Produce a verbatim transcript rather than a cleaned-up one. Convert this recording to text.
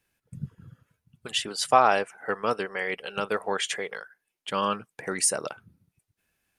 When she was five, her mother married another horse trainer, John Parisella.